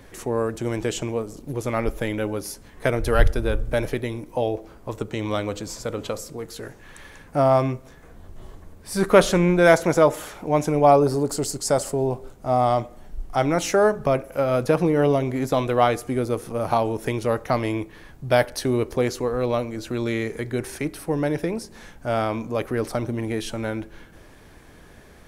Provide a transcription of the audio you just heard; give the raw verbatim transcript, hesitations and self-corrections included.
For documentation was, was another thing that was kind of directed at benefiting all of the Beam languages instead of just Elixir. Um, this is a question that I ask myself once in a while, is Elixir successful? Uh, I'm not sure, but uh, definitely Erlang is on the rise because of uh, how things are coming back to a place where Erlang is really a good fit for many things, um, like real-time communication. And